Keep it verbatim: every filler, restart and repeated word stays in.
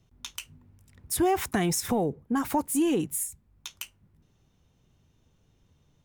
twelve times four na forty-eight.